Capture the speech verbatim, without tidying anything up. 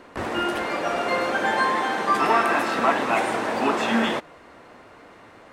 ドアが閉まります。ご注意。